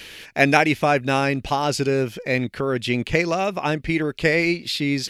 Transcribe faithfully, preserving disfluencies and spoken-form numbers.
and ninety-five point nine positive, encouraging K-Love. I'm Peter Kay. She's